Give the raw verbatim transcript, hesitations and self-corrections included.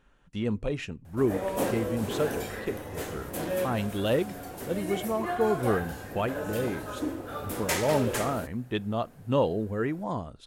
The impatient brute gave him such a kick with her hind leg that he was knocked over and quite dazed, and for a long time did not know where he was.